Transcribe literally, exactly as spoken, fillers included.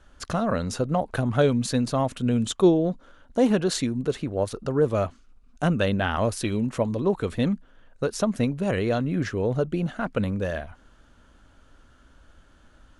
Clarence had not come home since afternoon school. They had assumed that he was at the river, and they now assumed from the look of him that something very unusual had been happening there.